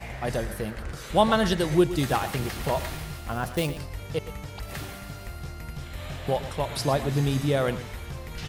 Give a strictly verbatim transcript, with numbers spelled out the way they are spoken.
I don't think. One manager that would do that, I think, is Klopp. And I think if what Klopp's like with the media and